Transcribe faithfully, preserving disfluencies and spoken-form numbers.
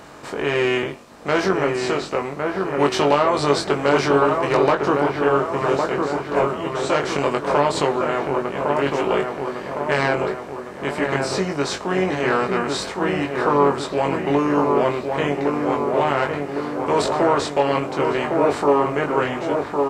a measurement system which allows us to measure the electrical characteristics of each section of the crossover network individually. And if you can see the screen here, there's three curves, one blue, one pink, and one black. Those correspond to the woofer mid-range